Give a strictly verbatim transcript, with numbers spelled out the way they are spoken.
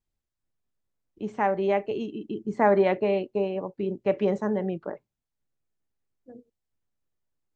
y sabría que, y, y- y sabría que, que, opin- qué piensan de mí, pues.